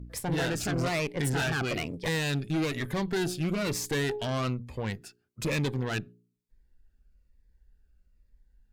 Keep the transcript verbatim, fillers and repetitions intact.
somewhere yeah, to turn right, it's exactly. not happening. Yeah. And you got your compass, you got to stay on point to end up in the right